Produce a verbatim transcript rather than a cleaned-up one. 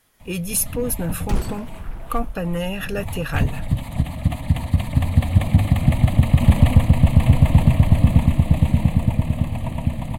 et dispose d'un fronton campanaire latéral.